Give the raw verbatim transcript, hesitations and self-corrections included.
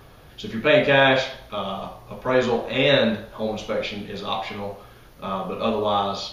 So if you're paying cash, uh, appraisal and home inspection is optional, uh, but otherwise